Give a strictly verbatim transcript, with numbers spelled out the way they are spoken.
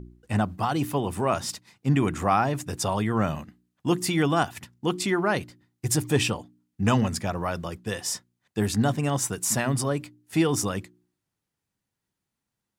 and a body full of rust into a drive that's all your own. Look to your left. Look to your right. It's official. No one's got a ride like this. There's nothing else that sounds like, feels like,